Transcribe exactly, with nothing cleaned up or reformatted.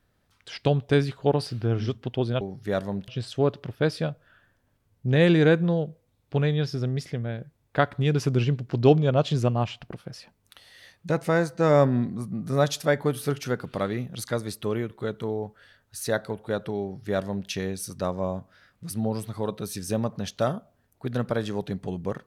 щом тези хора се държат по този начин, вярвам, че своята професия, не е ли редно поне ние да се замислиме как ние да се държим по подобния начин за нашата професия? Да, това е да, да знаеш, че това е което свръхчовека прави. Разказва истории, от което всяка, от която вярвам, че създава възможност на хората да си вземат неща, които да направят живота им по-добър.